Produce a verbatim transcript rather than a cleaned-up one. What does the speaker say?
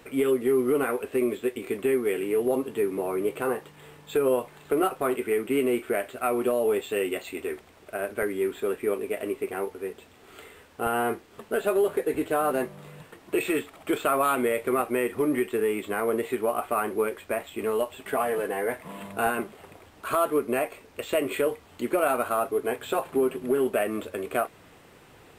you'll, you'll run out of things that you can do really. You'll want to do more and you can't. So from that point of view, do you need fret? I would always say yes you do. Uh, very useful if you want to get anything out of it. Um, let's have a look at the guitar then. This is just how I make them. I've made hundreds of these now and this is what I find works best, you know, lots of trial and error. Um, hardwood neck, essential. You've got to have a hardwood neck. Softwood will bend and you can't.